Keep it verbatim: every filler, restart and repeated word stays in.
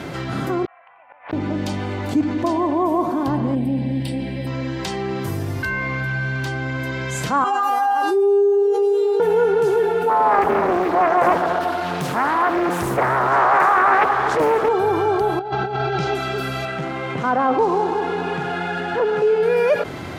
기뻐하네. 사랑은 감싸주고 바라고